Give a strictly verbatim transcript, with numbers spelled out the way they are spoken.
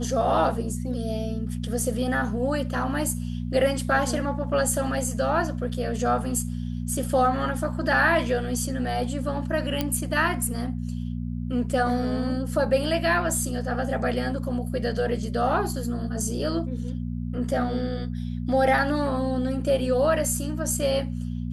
jovens, é, que você via na rua e tal, mas grande parte era uma população mais idosa, porque os jovens se formam na faculdade ou no ensino médio e vão para grandes cidades, né? Então, uhum. foi bem legal, assim, eu estava trabalhando como cuidadora de idosos num asilo, uhum. então, morar no, no interior, assim, você